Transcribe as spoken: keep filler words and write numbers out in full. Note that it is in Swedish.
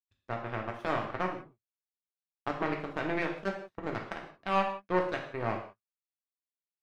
ska behöva köra dem. Att man liksom säger, nu är jag trött på mina skämt. Ja. Då släpper jag